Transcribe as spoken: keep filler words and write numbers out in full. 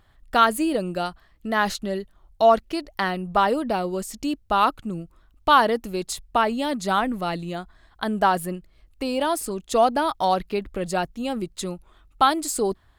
Kaziranga national orchid and biodiversity park ਨੂੰ ਭਾਰਤ ਵਿੱਚ ਪਾਈਆਂ ਜਾਣ ਵਾਲੀਆਂ ਅੰਦਾਜ਼ਨ ਤੇਰਾਂ ਸੌ ਚੌਦਾਂ ਆਰਕਿਡ ਪ੍ਰਜਾਤੀਆਂ ਵਿੱਚੋਂ ਪੰਜ ਸੌ